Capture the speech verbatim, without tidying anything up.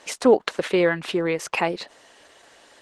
He stalked the fair and furious Kate.